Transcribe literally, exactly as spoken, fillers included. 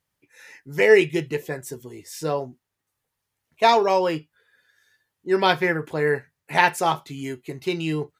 very good defensively. So, Cal Raleigh, you're my favorite player. Hats off to you. Continue